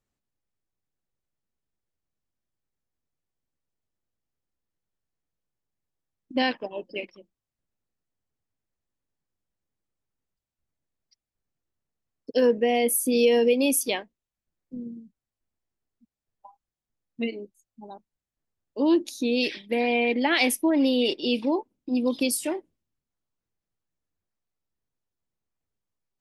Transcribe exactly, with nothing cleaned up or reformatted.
D'accord, ok, ok. Euh, ben, c'est euh, vénitien. Hmm. Venise, voilà. Ok, ben là, est-ce qu'on est égaux niveau question?